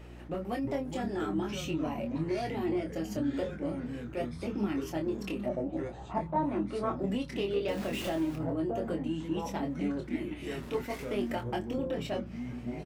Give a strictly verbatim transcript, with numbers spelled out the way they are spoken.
भगवंतांच्या नामाशिवाय न राहण्याचा संकल्प प्रत्येक माणसानेच केला पाहिजे. हाताने किंवा उगीच केलेल्या कष्टाने भगवंत कधीही साध्य होत नाही. तो फक्त एका अतूट अशा